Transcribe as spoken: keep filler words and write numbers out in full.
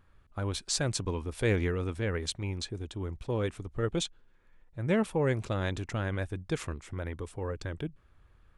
I was sensible of the failure of the various means hitherto employed for the purpose, and therefore inclined to try a method different from any before attempted.